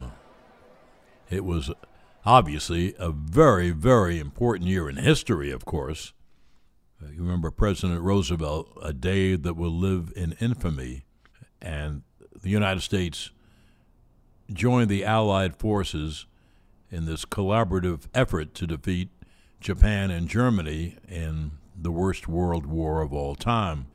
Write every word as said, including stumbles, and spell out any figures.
It was obviously a very, very important year in history, of course. You remember President Roosevelt, a day that will live in infamy, and the United States joined the Allied forces in this collaborative effort to defeat Japan and Germany in the worst world war of all time.